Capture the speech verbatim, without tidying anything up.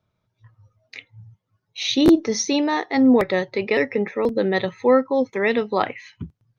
She, Decima, and Morta together control the metaphorical thread of life.